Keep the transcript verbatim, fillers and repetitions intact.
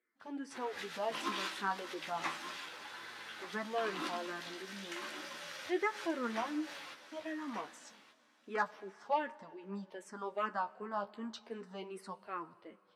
făcându-se obligațiile sale de gazdă. Guvernanta, la rândul ei, credea că Roland era la masă. Ea fu foarte uimită să nu o vadă acolo atunci când veni să o caute.